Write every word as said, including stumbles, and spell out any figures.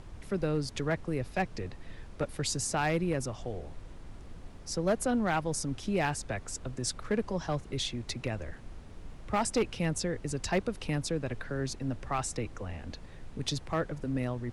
for those directly affected, but for society as a whole. So let's unravel some key aspects of this critical health issue together. Prostate cancer is a type of cancer that occurs in the prostate gland, which is part of the male reproductive